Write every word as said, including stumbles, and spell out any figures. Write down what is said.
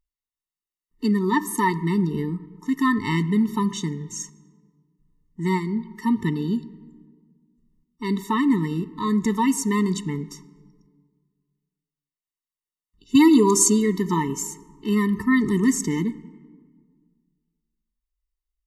In the left side menu, click on Admin Functions, then Company, and finally on Device Management. Here you will see your device, and currently listed,